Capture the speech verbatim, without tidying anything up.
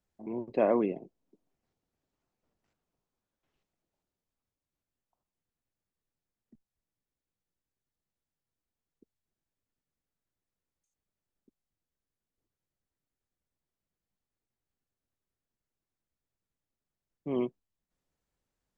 ممتع قوي يعني. مم.